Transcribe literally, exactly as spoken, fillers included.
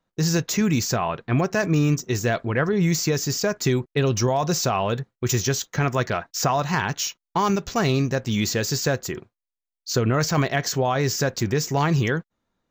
This is a two D solid, and what that means is that whatever your U C S is set to, it'll draw the solid, which is just kind of like a solid hatch, on the plane that the U C S is set to. So notice how my X Y is set to this line here.